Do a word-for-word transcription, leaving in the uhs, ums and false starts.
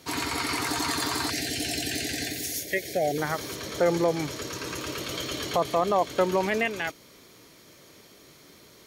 เช็คสอนนะครับเติมลมถอดสอนออกเติมลมให้แน่นนะครับ